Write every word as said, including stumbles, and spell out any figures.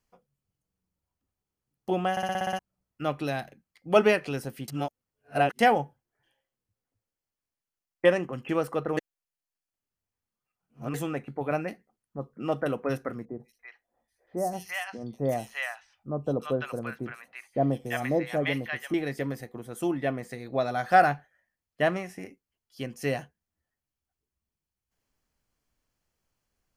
Puma no cla vuelve a clasificar al onceavo. Pierden con Chivas cuatro uno. No es un equipo grande, no, no te lo puedes permitir. Seas quien seas, no te lo puedes permitir. Llámese América, llámese Tigres, llámese Cruz Azul, llámese Guadalajara, llámese quien sea.